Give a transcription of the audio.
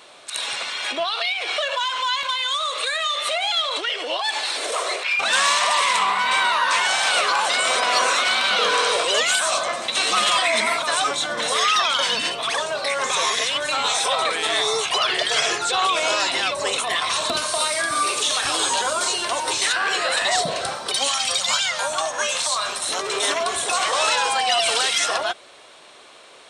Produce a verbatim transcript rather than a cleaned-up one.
Mommy? But why, why am I all girl too? Wait, what? Now, please now.